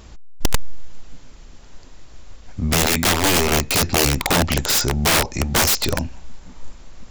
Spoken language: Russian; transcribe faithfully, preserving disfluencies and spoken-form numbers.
Береговые ракетные комплексы «Бал» и «Бастион».